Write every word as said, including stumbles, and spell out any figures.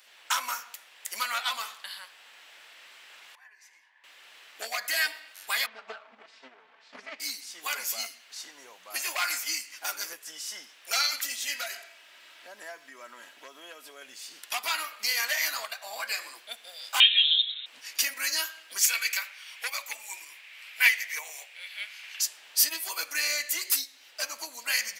Ama, Emmanuel Ama. Uh-huh. Where is he? Well, what them? Why am I? Where is he? Senior, but where is he? I'm the T C. Now, T C, by. And I have you anyway. But we also well is she. Papa, they are laying out all them. Kimbrina, Miss America, overcome woman. Night be all. Sinifo be bread, titi, and the cook will brave it.